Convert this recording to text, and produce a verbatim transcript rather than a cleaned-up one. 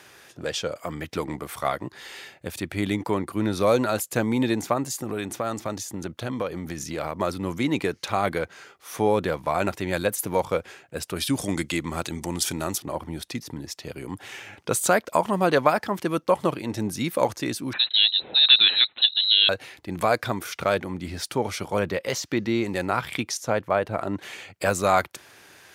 Wäscheermittlungen befragen. F D P, Linke und Grüne sollen als Termine den zwanzigsten oder den zweiundzwanzigsten September im Visier haben, also nur wenige Tage vor der Wahl, nachdem ja letzte Woche es Durchsuchungen gegeben hat im Bundesfinanz- und auch im Justizministerium. Das zeigt auch nochmal, der Wahlkampf, der wird doch noch intensiv, auch C S U den Wahlkampfstreit um die historische Rolle der S P D in der Nachkriegszeit weiter an. Er sagt,